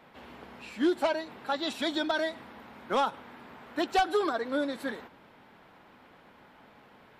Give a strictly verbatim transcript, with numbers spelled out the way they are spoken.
슈타레 가지 쉐지 말에 봐. 대장중 말에 응원해 주리.